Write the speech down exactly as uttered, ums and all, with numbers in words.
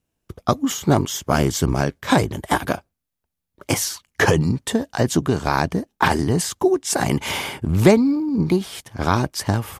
Ausnahmsweise mal keinen Ärger. Es könnte also gerade alles gut sein, wenn nicht Ratsherr